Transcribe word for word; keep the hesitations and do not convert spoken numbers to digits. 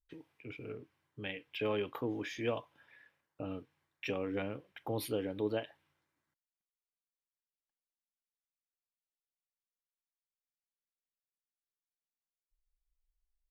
就是每只要有客户需要，呃，只要人公司的人都在。